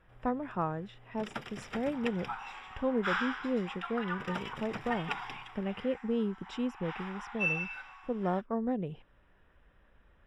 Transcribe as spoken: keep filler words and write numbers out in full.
Farmer Hodge has at this very minute told me that he hears your granny isn't quite well, and I can't leave the cheese making this morning for love or money.